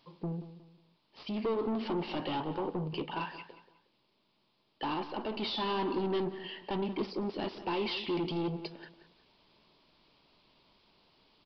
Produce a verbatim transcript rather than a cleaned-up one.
Sie wurden vom Verderber umgebracht. Das aber geschah an ihnen, damit es uns als Beispiel dient